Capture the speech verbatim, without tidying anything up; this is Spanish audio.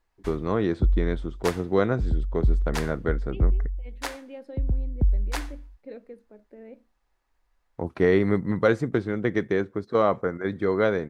Pues, ¿no? Y eso tiene sus cosas buenas y sus cosas también adversas, Sí, ¿no? sí, Que- de hecho hoy en día soy muy independiente, creo que es parte de... Ok, me, me parece impresionante que te hayas puesto a aprender yoga de